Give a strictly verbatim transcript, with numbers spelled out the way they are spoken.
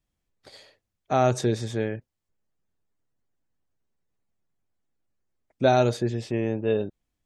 Ah, sí, sí, sí. Claro, sí, sí, sí.